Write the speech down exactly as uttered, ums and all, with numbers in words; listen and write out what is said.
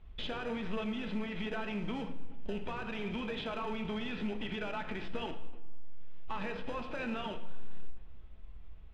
deixar o islamismo e virar hindu? Um padre hindu deixará o hinduísmo e virará cristão? A resposta é não.